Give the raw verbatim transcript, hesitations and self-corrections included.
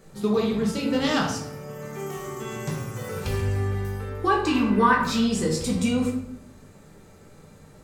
It's the way you receive and ask. What do you want Jesus to do